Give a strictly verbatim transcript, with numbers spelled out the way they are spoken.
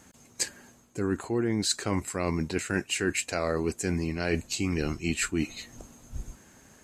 The recordings come from a different church tower within the United Kingdom each week.